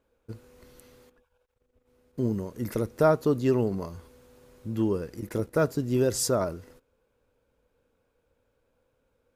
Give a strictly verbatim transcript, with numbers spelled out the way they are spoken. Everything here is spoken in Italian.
uno. Il Trattato di Roma. due. Il Trattato di Versailles.